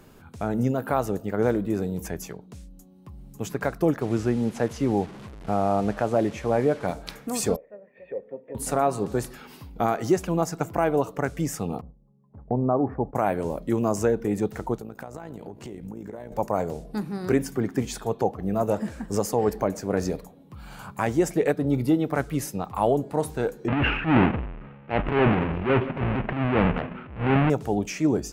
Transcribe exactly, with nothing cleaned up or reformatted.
не наказывать никогда людей за инициативу. Потому что как только вы за инициативу наказали человека, ну, все, все тут, тут сразу. То есть, если у нас это в правилах прописано, он нарушил правила, и у нас за это идет какое-то наказание, окей, мы играем по правилам. Угу. Принцип электрического тока, не надо засовывать пальцы в розетку. А если это нигде не прописано, а он просто решил попробовать взять это для клиента, но не получилось,